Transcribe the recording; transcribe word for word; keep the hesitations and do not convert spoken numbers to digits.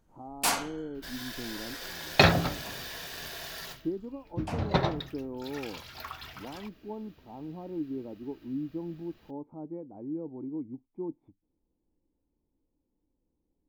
사의 인생이란 제주가 어떤 일을 했어요? 왕권 강화를 위해 가지고 의정부 처사제 날려버리고 육조 직